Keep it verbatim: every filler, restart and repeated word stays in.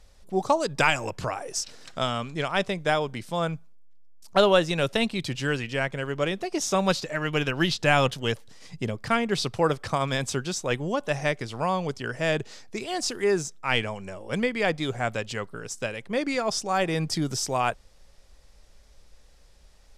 we'll call it dial a prize. Um, you know, I think that would be fun. Otherwise, you know, thank you to Jersey Jack and everybody. And thank you so much to everybody that reached out with, you know, kind or supportive comments or just like, what the heck is wrong with your head? The answer is, I don't know. And maybe I do have that Joker aesthetic. Maybe I'll slide into the slot